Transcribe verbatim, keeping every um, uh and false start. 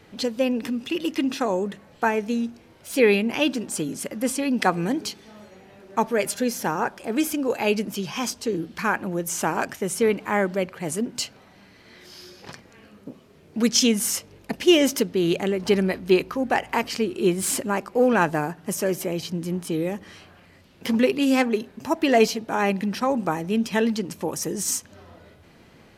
which are then completely controlled by the Syrian agencies. The Syrian government operates through SARC. Every single agency has to partner with SARC, the Syrian Arab Red Crescent, which is appears to be a legitimate vehicle, but actually is, like all other associations in Syria, completely heavily populated by and controlled by the intelligence forces